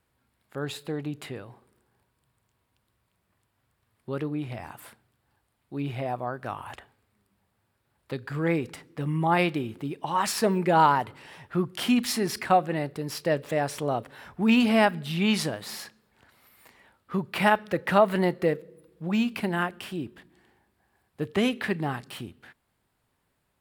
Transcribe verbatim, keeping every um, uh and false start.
Verse thirty-two. What do we have? We have our God. The great, the mighty, the awesome God who keeps his covenant and steadfast love. We have Jesus who kept the covenant that we cannot keep, that they could not keep.